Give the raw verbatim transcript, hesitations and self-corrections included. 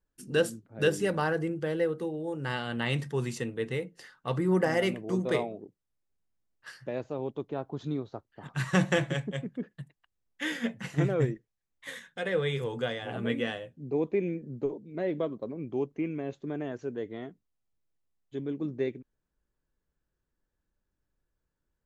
दस दस या भाई बारह दिन पहले वो तो वो ना, नाइन्थ पोजीशन पे थे। अभी वो मैं मैं डायरेक्ट बोल टू तो रहा पे। हूँ, पैसा हो तो क्या कुछ नहीं हो सकता। है ना भाई। अरे वही होगा यार, हमें क्या है। हालांकि दो तीन दो मैं एक बात बताता हूँ, दो तीन मैच तो मैंने ऐसे देखे हैं जो बिल्कुल देख